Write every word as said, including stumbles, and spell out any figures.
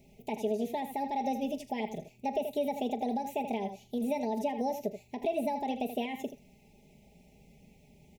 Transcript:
Expectativas de inflação para dois mil e vinte e quatro. Na pesquisa feita pelo Banco Central em dezenove de agosto, a previsão para o I P C A fica